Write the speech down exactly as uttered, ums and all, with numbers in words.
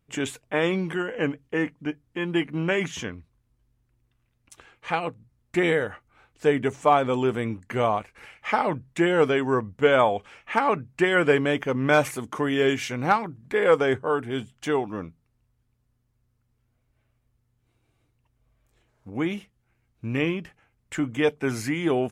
just anger and indignation. How dare they defy the living God? How dare they rebel? How dare they make a mess of creation? How dare they hurt his children? We need to get the zeal